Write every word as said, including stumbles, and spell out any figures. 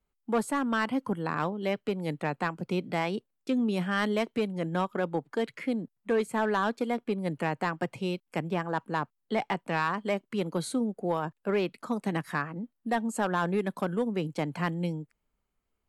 บ่สามารถให้คนลาวแลกเปลี่ยนเงินตราต่างประเทศได้จึงมีห้านแลกเปลี่ยนเงินนอกระบบเกิดขึ้นโดยชาวลาวจะแลกเปลี่ยนเงินตราต่างประเทศกันอย่างลับๆและอัตราแลกเปลี่ยนก็สูงกว่าเรทของธนาคารดังชาวลาวในนครหลวงเวียงจันทน์ท่านหนึ่ง